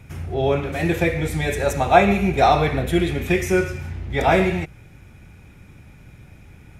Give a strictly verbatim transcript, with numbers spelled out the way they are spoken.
Und im Endeffekt müssen wir jetzt erstmal reinigen. Wir arbeiten natürlich mit Fixit. Wir reinigen